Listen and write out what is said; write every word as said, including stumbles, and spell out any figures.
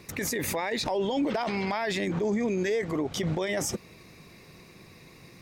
que se faz ao longo da margem do Rio Negro, que banha